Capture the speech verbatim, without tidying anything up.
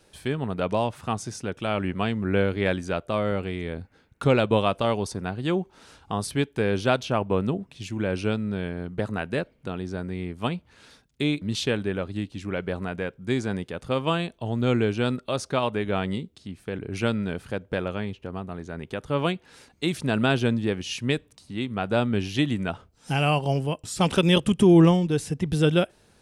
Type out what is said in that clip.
du film. On a d'abord Francis Leclerc lui-même, le réalisateur et euh, collaborateur au scénario. Ensuite, euh, Jade Charbonneau, qui joue la jeune euh, Bernadette dans les années vingt. Et Michel Deslauriers, qui joue la Bernadette des années quatre-vingts. On a le jeune Oscar Desgagnés, qui fait le jeune Fred Pellerin, justement, dans les années quatre-vingts. Et finalement, Geneviève Schmidt, qui est Madame Gélina. Alors, on va s'entretenir tout au long de cet épisode-là